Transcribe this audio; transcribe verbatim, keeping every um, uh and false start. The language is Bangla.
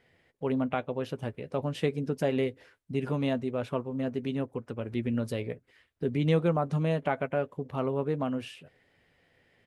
পরিমাণ টাকা পয়সা থাকে, তখন সে কিন্তু চাইলে দীর্ঘমেয়াদী বা স্বল্পমেয়াদী বিনিয়োগ করতে পারে বিভিন্ন জায়গায়। তো বিনিয়োগের মাধ্যমে টাকাটা খুব ভালোভাবে মানুষ